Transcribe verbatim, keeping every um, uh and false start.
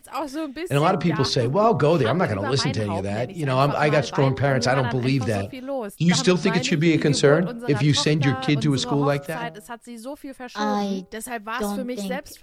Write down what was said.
Also and a lot of people say, well, I'll go there. I'm not going to listen to any of that. You know, I'm, I got strong parents. I don't believe that. Do you still think it should be a concern if you send your kid to a school like that? I don't think